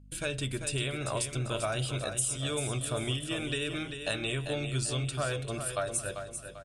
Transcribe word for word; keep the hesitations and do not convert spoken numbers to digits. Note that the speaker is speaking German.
Vielfältige Themen aus den Bereichen Erziehung und Familienleben, Ernährung, Gesundheit und Freizeit.